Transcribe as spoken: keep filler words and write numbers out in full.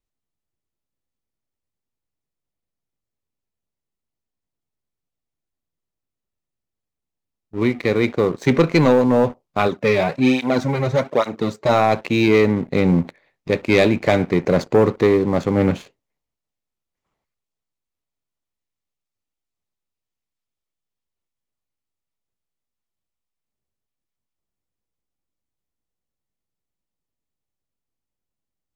Uy, qué rico. Sí, porque no, no altea. ¿Y más o menos a cuánto está aquí en, en de aquí de Alicante, transporte, más o menos?